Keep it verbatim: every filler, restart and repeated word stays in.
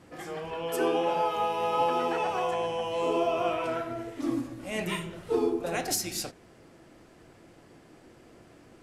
Andy, can I just say something?